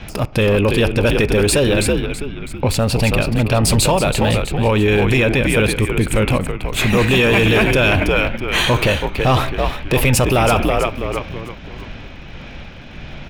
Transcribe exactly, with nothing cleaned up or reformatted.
att det låter jättevettigt det du säger. Och sen så tänker jag, men den som sa det här till mig var ju vd för ett stort byggföretag. Så då blir jag ju lite, okej, okay, ja, det finns att lära.